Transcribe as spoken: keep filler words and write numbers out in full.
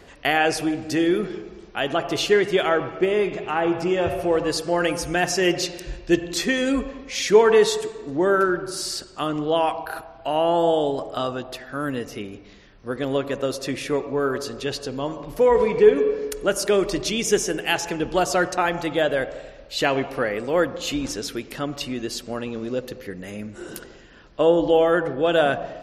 As we do, I'd like to share with you our big idea for this morning's message. The two shortest words unlock all of eternity. We're going to look at those two short words in just a moment. Before we do, let's go to Jesus and ask him to bless our time together. Shall we pray? Lord Jesus, we come to you this morning and we lift up your name. Oh Lord, what a